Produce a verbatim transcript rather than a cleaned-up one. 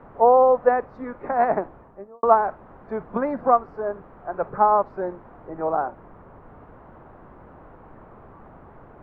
all that you can in your life to flee from sin and the power of sin in your life.